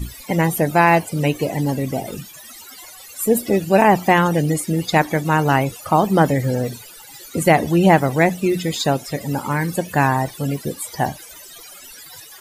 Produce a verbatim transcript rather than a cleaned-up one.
and I survived to make it another day. Sisters, what I have found in this new chapter of my life, called motherhood, is that we have a refuge or shelter in the arms of God when it gets tough.